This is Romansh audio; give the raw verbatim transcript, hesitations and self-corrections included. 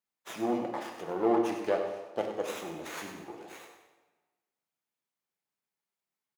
astrologica per persunas singulas.